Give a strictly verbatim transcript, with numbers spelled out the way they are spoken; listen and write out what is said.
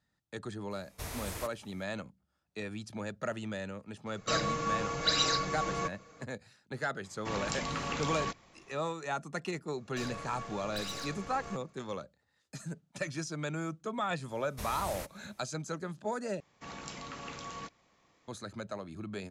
Jakože, vole, moje falešný jméno je víc moje pravý jméno, než moje pravý jméno. Nechápeš, ne? Nechápeš, co, vole? No, vole, jo, já to taky jako úplně nechápu, ale je to tak, no, ty vole. Takže se jmenuju Tomáš, vole, Báho. A jsem celkem v pohodě. Poslech metalové hudby.